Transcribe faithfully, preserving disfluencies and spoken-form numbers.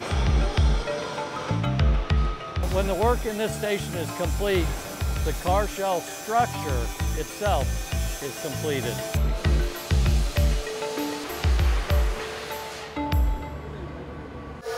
When the work in this station is complete, the car shell structure itself is completed.